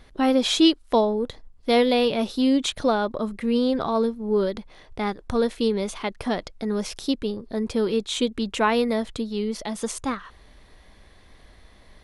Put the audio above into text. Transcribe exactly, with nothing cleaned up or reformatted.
By the sheepfold there lay a huge club of green olive wood that Polyphemus had cut and was keeping until it should be dry enough to use as a staff.